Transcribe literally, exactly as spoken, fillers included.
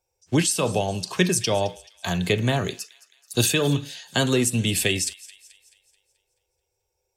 which saw Bond quit his job and get married. The film and Lazenby faced